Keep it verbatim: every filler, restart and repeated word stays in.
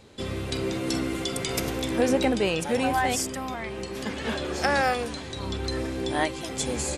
Who's it gonna be? Who do you think? Story. um, I can just.